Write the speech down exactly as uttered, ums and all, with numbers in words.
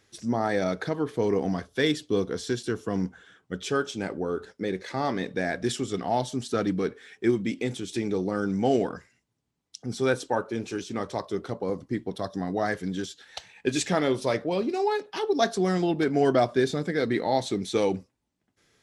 my uh, cover photo on my Facebook, a sister from a church network made a comment that this was an awesome study, but it would be interesting to learn more. And so that sparked interest. You know, I talked to a couple other people, talked to my wife, and just, it just kind of was like, well, you know what? I would like to learn a little bit more about this. And I think that'd be awesome. So